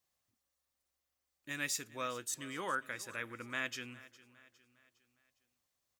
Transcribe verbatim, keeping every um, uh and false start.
And I said, well, it's New York. I said, I would imagine